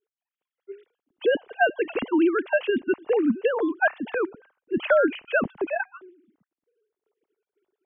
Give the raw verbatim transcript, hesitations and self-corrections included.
Just as the cantilever touches the same zero isotope, the charge jumps the gap.